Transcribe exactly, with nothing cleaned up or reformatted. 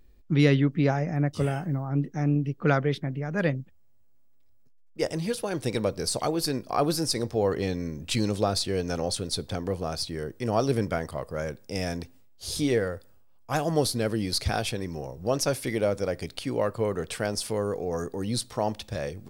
via U P I and a colla- you know, and, and the collaboration at the other end. Yeah, and here's why I'm thinking about this. So I was in I was in Singapore in June of last year, and then also in September of last year. You know, I live in Bangkok, right? And here, I almost never use cash anymore. Once I figured out that I could Q R code or transfer or or use prompt pay,